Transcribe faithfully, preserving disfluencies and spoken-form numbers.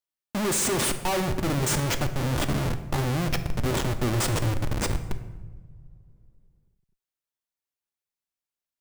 e acesso à informação está condicionado a muitos preços de